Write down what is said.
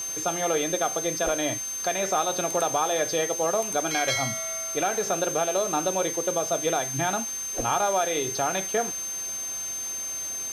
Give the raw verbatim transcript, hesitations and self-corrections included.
ఈ సమయంలో ఎందుకు అప్పగించారనే కనీస ఆలోచన కూడా బాలయ్య చేయకపోవడం గమనార్హం. ఇలాంటి సందర్భాలలో నందమూరి కుటుంబ సభ్యుల అజ్ఞానం, నారావారి చాణక్యం